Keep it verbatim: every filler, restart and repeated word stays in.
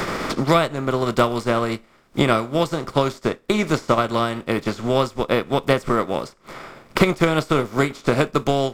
right in the middle of the doubles alley. You know, wasn't close to either sideline. It just was, it, what that's where it was. King Turner sort of reached to hit the ball,